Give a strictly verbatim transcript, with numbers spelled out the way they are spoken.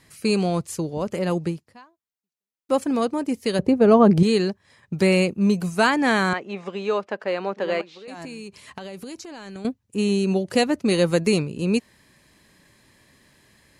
גופים או צורות, אלא הוא בעיקר באופן מאוד מאוד יצירתי ולא רגיל, במגוון העבריות הקיימות. הרי העברית, היא, הרי העברית שלנו היא מורכבת מרבדים. היא